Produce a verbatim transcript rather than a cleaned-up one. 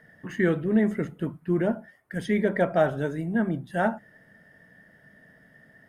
La construcció d'una infraestructura que siga capaç de dinamitzar